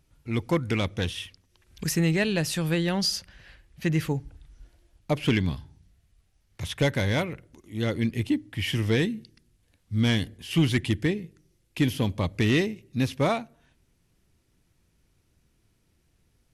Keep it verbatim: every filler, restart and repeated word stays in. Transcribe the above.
Le code de la pêche. Au Sénégal, la surveillance fait défaut. Absolument. Parce qu'à Kayar, il y a une équipe qui surveille, mais sous-équipée, qui ne sont pas payés, n'est-ce pas?